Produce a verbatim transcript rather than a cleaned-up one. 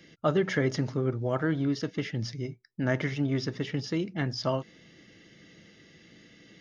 Other traits include water use efficiency, nitrogen use efficiency, and salt.